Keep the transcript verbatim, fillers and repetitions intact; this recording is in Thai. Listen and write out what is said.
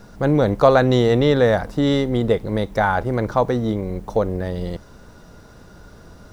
มันเหมือนกรณีนี่เลยอะที่มีเด็กอเมริกาที่มันเข้าไปยิงคนใน